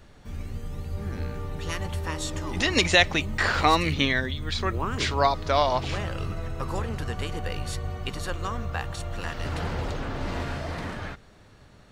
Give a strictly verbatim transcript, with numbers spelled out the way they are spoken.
Hmm, Planet Phastos. You didn't exactly come here. You were sort of Why? dropped off. Well, according to the database, it is a Lombax planet.